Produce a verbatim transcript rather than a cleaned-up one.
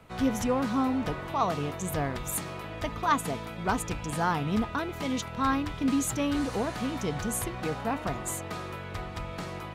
gives your home the quality it deserves. The classic, rustic design in unfinished pine can be stained or painted to suit your preference.